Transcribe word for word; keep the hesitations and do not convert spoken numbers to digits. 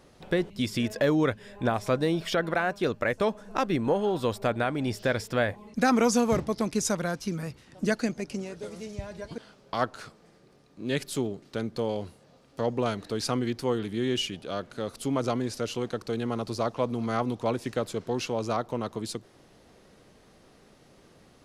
päť tisíc eur. Následne ich však vrátil preto, aby mohol zostať na ministerstve. Dám rozhovor potom, keď sa vrátime. Ďakujem pekne. Dovidenia. Ďakujem. Ak nechcú tento problém, ktorý sami vytvorili, vyriešiť, ak chcú mať za ministra človeka, ktorý nemá na to základnú mravnú kvalifikáciu a porušoval zákon ako vysoký